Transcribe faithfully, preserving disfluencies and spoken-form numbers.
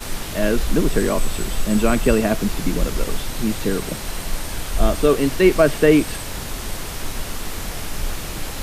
as military officers, and John Kelly happens to be one of those. He's terrible. Uh, so in state by state,